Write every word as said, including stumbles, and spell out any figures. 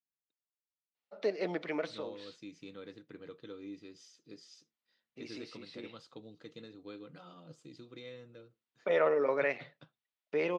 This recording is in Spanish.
Te- En mi primer No, Souls. sí, sí, no eres el primero que lo dices. Es, Sí, ese es sí, el sí, comentario sí. más común que tiene ese juego. No, estoy sufriendo. Pero lo logré. Pero